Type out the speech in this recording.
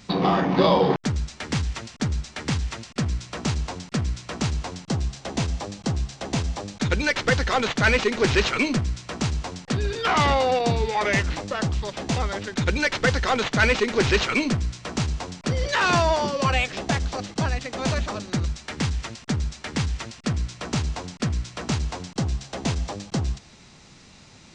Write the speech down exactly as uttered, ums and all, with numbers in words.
Smart, go! Didn't expect a kind of Spanish Inquisition. No one expects a Spanish Inquisition. Didn't expect a kind of Spanish Inquisition. No one expects a Spanish Inquisition.